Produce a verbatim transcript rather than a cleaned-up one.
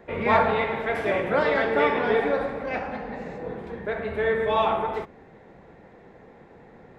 forty-eight, fifty, fifty-two, fifty-two, four, fifty.